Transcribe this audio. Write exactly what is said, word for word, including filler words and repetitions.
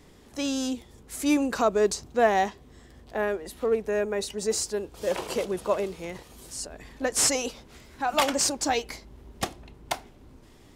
The fume cupboard there um, is probably the most resistant bit of kit we've got in here. So let's see how long this will take.